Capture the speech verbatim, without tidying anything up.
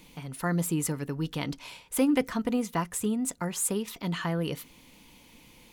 and pharmacies over the weekend, saying the company's vaccines are safe and highly effective.